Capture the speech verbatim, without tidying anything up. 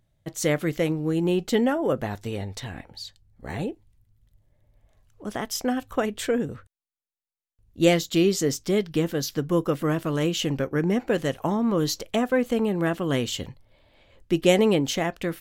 That's everything we need to know about the end times, right? Well, that's not quite true. Yes, Jesus did give us the book of Revelation, but remember that almost everything in Revelation, beginning in chapter